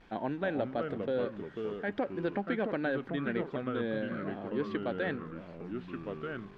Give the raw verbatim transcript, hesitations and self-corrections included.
ஆன்லைன்ல பார்த்தப்ப I thought இந்த டாபிக்கா பண்ணா எப்படின்னு நினைக்கலாம்னு யோசிச்சு பார்த்தேன் யோசிச்சு பார்த்தேன்